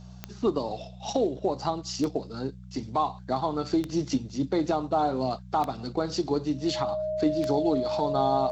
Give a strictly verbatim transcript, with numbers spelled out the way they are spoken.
四的后货舱起火的警报，然后呢，飞机紧急备降在了大阪的关西国际机场。飞机着陆以后呢，